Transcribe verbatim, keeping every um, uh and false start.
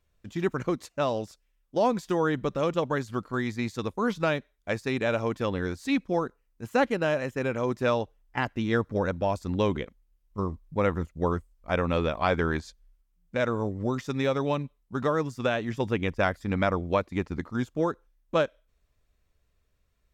to two different hotels. Long story, but the hotel prices were crazy. So the first night, I stayed at a hotel near the seaport. The second night, I stayed at a hotel at the airport at Boston Logan. For whatever it's worth, I don't know that either is better or worse than the other one. Regardless of that, you're still taking a taxi no matter what to get to the cruise port. But